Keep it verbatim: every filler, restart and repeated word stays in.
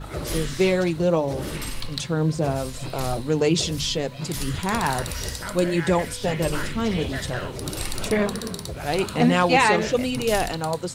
there's very little in terms of uh, relationship to be had when you don't spend any time with each other. True. Right? And, and now with yeah, social media and all this